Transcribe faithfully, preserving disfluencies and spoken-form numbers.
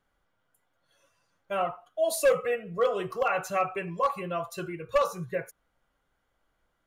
And I've also been really glad to have been lucky enough to be the person who gets